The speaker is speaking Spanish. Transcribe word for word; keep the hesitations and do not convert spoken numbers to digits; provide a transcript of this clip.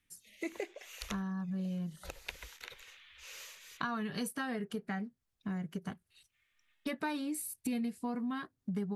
A ver. Ah, bueno, esta a ver qué tal. A ver qué tal. ¿Qué país tiene forma de